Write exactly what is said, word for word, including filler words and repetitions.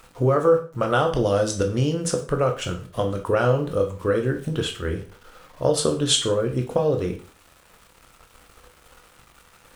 Whoever monopolized the means of production on the ground of greater industry also destroyed equality.